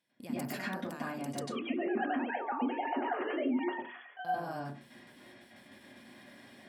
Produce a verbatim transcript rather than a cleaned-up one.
อยากจะฆ่าตัวตายอยากจะจุดเอ่อ